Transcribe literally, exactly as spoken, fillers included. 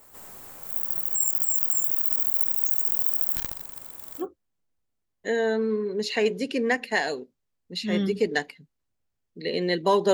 أم، مش هيديك النكهة قوي، مش هيديك امم النكهة، لأن البودر